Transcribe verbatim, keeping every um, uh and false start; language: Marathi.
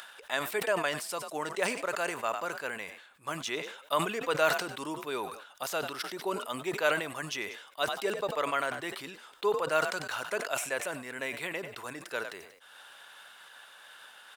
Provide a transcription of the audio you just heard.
एम्फेटामाइन्सचा कोणत्याही प्रकारे वापर करणे म्हणजे अंमली पदार्थ दुरुपयोग असा दृष्टिकोन अंगीकारणे म्हणजे अत्यल्प प्रमाणात देखील तो पदार्थ घातक असल्याचा निर्णय घेणे ध्वनित करते.